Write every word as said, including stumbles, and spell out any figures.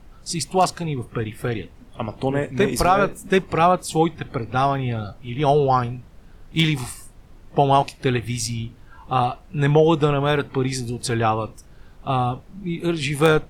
са изтласкани в периферията. Ама то не, те, не правят, изглед... те правят своите предавания или онлайн, или в по-малки телевизии, а, не могат да намерят пари за да оцеляват, а, и живеят